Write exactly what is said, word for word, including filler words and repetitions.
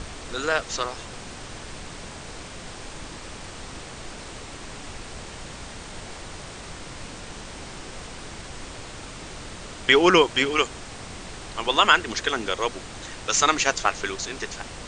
لا بصراحة. بيقولوا بيقولوا. أنا والله ما عندي مشكلة نجربه، بس انا مش هدفع الفلوس، انت ادفع.